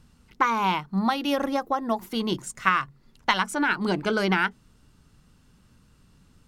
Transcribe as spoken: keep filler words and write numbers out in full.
แต่ไม่ได้เรียกว่านกฟีนิกซ์ค่ะแต่ลักษณะเหมือนกันเลยนะ